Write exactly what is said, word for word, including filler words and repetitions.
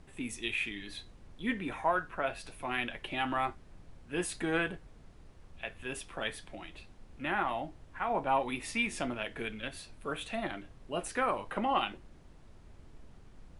these issues, you'd be hard-pressed to find a camera this good at this price point. Now, how about we see some of that goodness firsthand? Let's go, come on!